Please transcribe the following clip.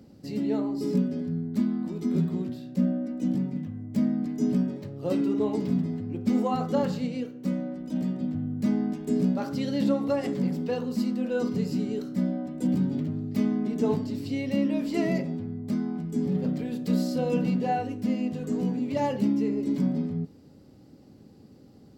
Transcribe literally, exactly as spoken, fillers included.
Résilience, coûte que coûte. Redonnons le pouvoir d'agir. Partir des gens vrais, experts aussi de leurs désirs. Identifier les leviers vers plus de solidarité, de convivialité.